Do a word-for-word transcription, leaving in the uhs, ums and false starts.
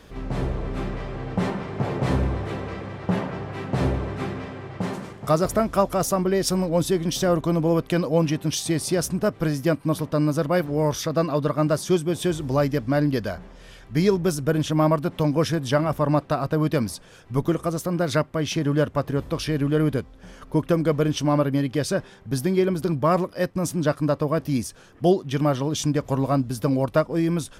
Қазақстан Халқы Ассамблеясының он сегізінші сәуір күні болып өткен он жетінші сессиясында президент Нұрсұлтан Назарбаев орысшадан аударғанда сөзбе-сөз былай деп мәлімдеді. Биыл біз бірінші мамырды тұңғыш рет жаңа форматта атап өтеміз. Бүкіл Қазақстанда жаппай шерулер, патриоттық шерулер өтеді. Көктемгі бірінші мамыр мерекесі біздің еліміздің барлық этносын жақындатуға тиіс. Бұл жиырма жыл ішінде құрылған біздің ортақ ұйымыз